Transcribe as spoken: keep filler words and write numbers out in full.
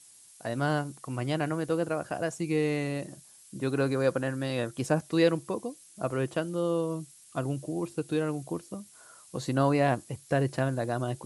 Además, con mañana no me toca trabajar, así que yo creo que voy a ponerme quizás a estudiar un poco, aprovechando algún curso, estudiar algún curso, o si no voy a estar echado en la cama